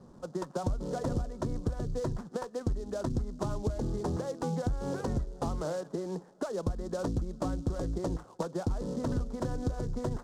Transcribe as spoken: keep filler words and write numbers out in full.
But it's a must, cause your body keep flirting. Make the rhythm just keep on working. Baby girl, I'm hurting, cause your body just keep on twerking. But your eyes keep looking and lurking.